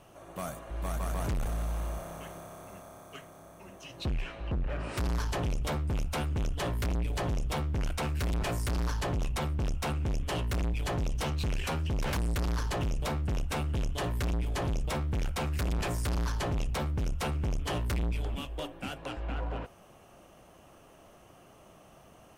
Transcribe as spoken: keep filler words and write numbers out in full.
Vai, vai, vai, vai.